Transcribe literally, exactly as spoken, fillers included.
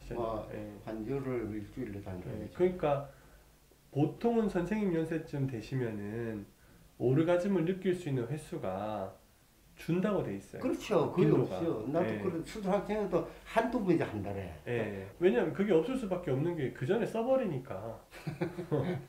아, 네. 한 열흘 일주일로 다니죠. 네. 그러니까 보통은 선생님 연세쯤 되시면은 오르가즘을 느낄 수 있는 횟수가 준다고 돼 있어요. 그렇죠. 그게 없어요. 나도 네. 그런 수술할 때도 한두 번이지 한 달에. 네. 왜냐면 그게 없을 수밖에 없는 게 그 전에 써버리니까.